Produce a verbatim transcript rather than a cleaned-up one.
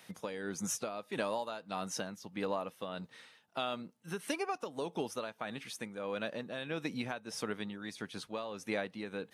players and stuff. You know, all that nonsense will be a lot of fun. Um, the thing about the locals that I find interesting, though, and I, and I know that you had this sort of in your research as well, is the idea that